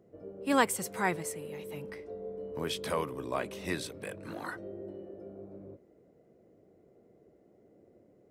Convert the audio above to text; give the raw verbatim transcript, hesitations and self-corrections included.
He likes his privacy, I think. Wish Toad would like his a bit more.